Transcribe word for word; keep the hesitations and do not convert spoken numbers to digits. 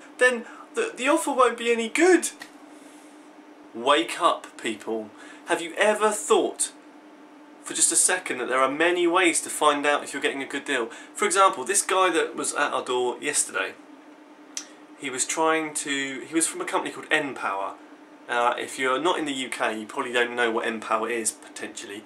then the, the offer won't be any good. Wake up, people. Have you ever thought for just a second that there are many ways to find out if you're getting a good deal? For example, this guy that was at our door yesterday, he was trying to, he was from a company called N Power. Uh, if you're not in the U K, you probably don't know what N Power is, potentially.